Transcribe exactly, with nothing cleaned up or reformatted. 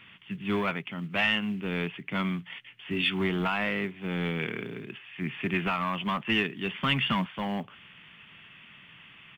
studio avec un band, euh, c'est comme, c'est joué live, euh, c'est, c'est des arrangements. Tu sais, il y, y a cinq chansons